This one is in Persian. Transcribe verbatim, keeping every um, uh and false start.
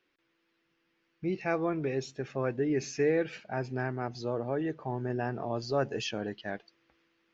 میتوان به استفادهی صرف از نرم افزارهای کاملا آزاد اشاره کرد.